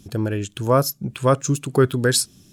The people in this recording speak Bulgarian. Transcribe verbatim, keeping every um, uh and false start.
мрежи. Това, това чувство, което беше